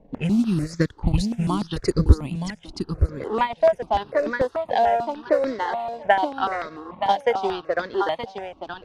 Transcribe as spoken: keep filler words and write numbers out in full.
any means that cost much to operate. My first attempt consists of two nests that are uh, situated on either